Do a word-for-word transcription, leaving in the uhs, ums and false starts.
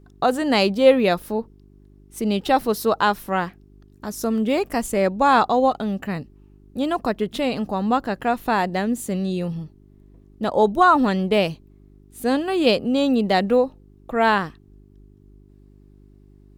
ɔdze Nigeriafo sinitwafo so afra. Asomdwoe kasaebɔ a ɔwɔ Nkran nye no kɔtwetwe nkɔmmɔ kakra fa dam sen yi ho. Na obua hon dɛ sen no yɛ n'enyidado koraa.